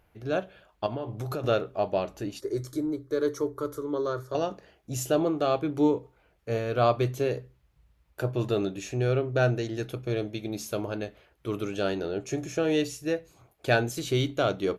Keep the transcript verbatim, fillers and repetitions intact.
dediler. Ama bu kadar abartı işte etkinliklere çok katılmalar falan İslam'ın da abi bu e, rağbete kapıldığını düşünüyorum. Ben de İlle Topör'ün bir gün İslam'ı hani durduracağına inanıyorum. Çünkü şu an U F C'de kendisi şey iddia ediyor.